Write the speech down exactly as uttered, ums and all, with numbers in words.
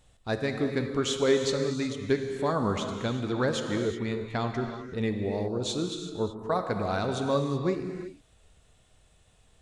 I think we can persuade some of these big farmers to come to the rescue if we encounter any walruses or crocodiles among the wheat.